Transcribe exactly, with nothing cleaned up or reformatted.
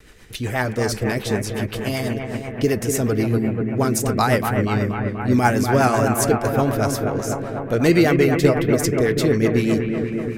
If you have those connections, if you can get it to somebody who wants to buy it from you, you might as well and skip the film festivals. But maybe I'm being too optimistic there too. Maybe